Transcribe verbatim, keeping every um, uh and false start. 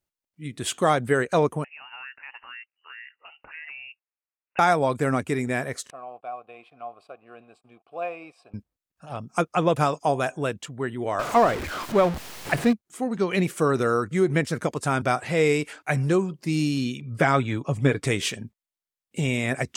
you described very eloquent dialogue. They're not getting that external validation. All of a sudden you're in this new place. And um, I, I love how all that led to where you are. All right. Well, I think before we go any further, you had mentioned a couple of times about, hey, I know the value of meditation. And I